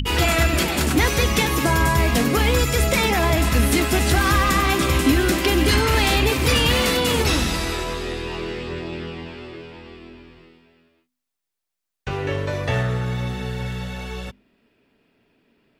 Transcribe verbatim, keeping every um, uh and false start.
Nothing gets by the way to stay alive, 'cause if you try, you can do anything.